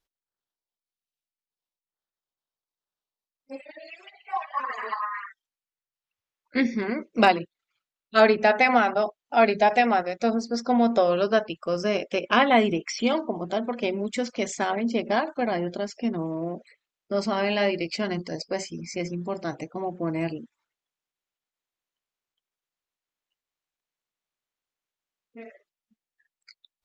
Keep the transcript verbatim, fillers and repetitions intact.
Ujú, vale. Ahorita te mando, ahorita te mando entonces pues como todos los daticos de, de, ah, la dirección como tal, porque hay muchos que saben llegar, pero hay otras que no, no saben la dirección, entonces pues sí, sí es importante como ponerlo.